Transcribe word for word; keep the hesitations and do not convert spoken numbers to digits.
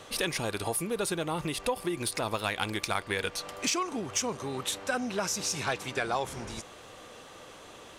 nicht entscheidet, hoffen wir, dass ihr danach nicht doch wegen Sklaverei angeklagt werdet. Schon gut, schon gut. Dann lasse ich sie halt wieder laufen, die...